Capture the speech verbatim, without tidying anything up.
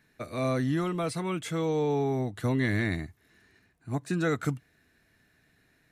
어, 이월 말 삼월 초경에 확진자가 급